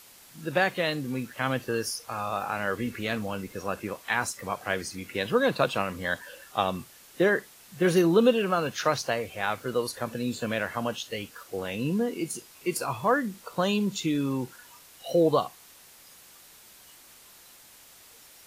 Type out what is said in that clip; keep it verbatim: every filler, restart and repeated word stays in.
the back end, and we commented this uh, on our V P N one because a lot of people ask about privacy V P Ns. We're going to touch on them here. Um, there, there's a limited amount of trust I have for those companies, no matter how much they claim. It's it's a hard claim to hold up.